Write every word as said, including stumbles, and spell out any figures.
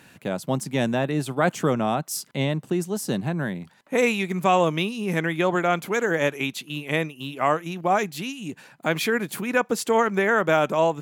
Once again, that is Retronauts. And please listen, Henry. Hey, you can follow me, Henry Gilbert, on Twitter at H E N E R E Y G. I'm sure to tweet up a storm there about all the